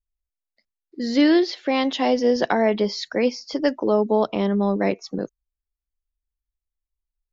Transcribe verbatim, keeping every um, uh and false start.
Zoos franchises are a disgrace to the global animal rights movement.